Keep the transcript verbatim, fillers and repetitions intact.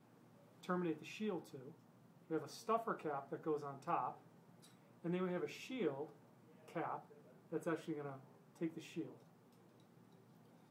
terminate the shield to. We have a stuffer cap that goes on top, and then we have a shield cap that's actually going to take the shield.